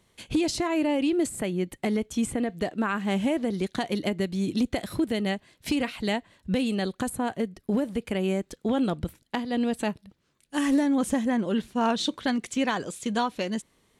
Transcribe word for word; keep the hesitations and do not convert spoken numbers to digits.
هي الشاعرة ريم السيد التي سنبدأ معها هذا اللقاء الأدبي لتأخذنا في رحلة بين القصائد والذكريات والنبض. أهلا وسهلا. أهلا وسهلا ألفا، شكرا كثير على الاستضافة. أنا